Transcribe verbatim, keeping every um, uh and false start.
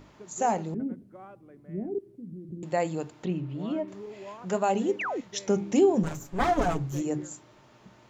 салют, передает привет, говорит, что ты у нас молодец.